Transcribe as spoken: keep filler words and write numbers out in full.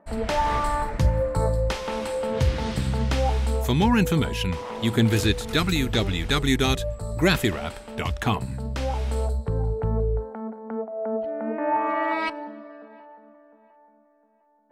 For more information, you can visit w w w dot graphirap dot com.